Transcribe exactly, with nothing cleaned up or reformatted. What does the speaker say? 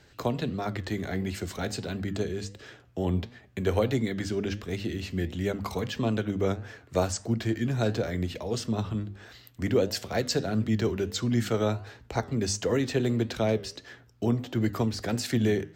Content Marketing eigentlich für Freizeitanbieter ist, und in der heutigen Episode spreche ich mit Liam Kreutschmann darüber, was gute Inhalte eigentlich ausmachen, wie du als Freizeitanbieter oder Zulieferer packendes Storytelling betreibst, und du bekommst ganz viele